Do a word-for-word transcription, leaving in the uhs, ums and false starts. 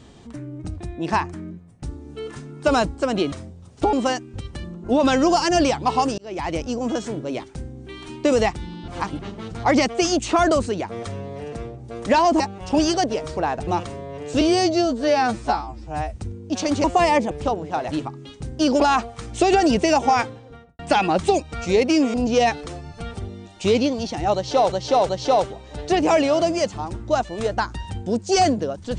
你看，这么这么点公分，我们如果按照两个毫米一个芽点，一公分是五个芽，对不对？啊，而且这一圈都是芽，然后它从一个点出来的嘛，直接就这样长出来一圈圈。发芽是漂不漂亮地方，一公分。所以说你这个花怎么种，决定空间，决定你想要的效的效的效果。枝条留的越长，冠幅越大，不见得枝。